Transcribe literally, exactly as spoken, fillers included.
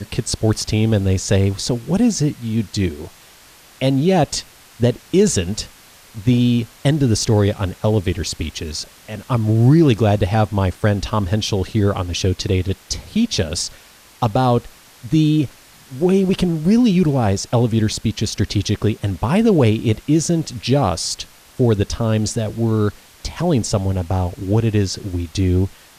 kid's sports team and they say, so what is it you do? And yet that isn't the end of the story on elevator speeches. And I'm really glad to have my friend Tom Henschel here on the show today to teach us about the way we can really utilize elevator speeches strategically. And by the way, it isn't just for the times that we're telling someone about what it is we do.